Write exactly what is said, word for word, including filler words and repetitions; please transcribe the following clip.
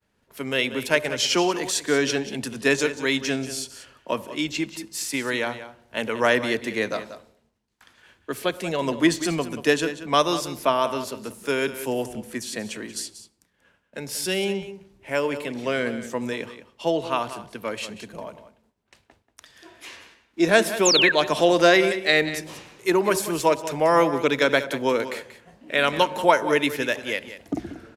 For me, we've taken a short excursion into the desert regions of Egypt, Syria, and Arabia together, reflecting on the wisdom of the desert mothers and fathers of the third, fourth, and fifth centuries, and seeing how we can learn from their wholehearted devotion to God. It has felt a bit like a holiday, and it almost feels like tomorrow we've got to go back to work, and I'm not quite ready for that yet.